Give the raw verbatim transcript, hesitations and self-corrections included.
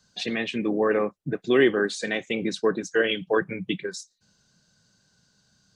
She mentioned the word of the pluriverse, and I think this word is very important because